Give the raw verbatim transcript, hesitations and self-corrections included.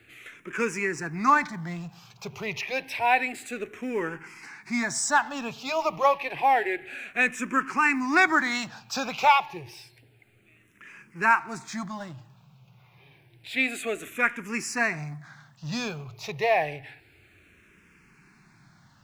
Because he has anointed me to preach good tidings to the poor. He has sent me to heal the brokenhearted and to proclaim liberty to the captives. That was Jubilee. Jesus was effectively saying, you today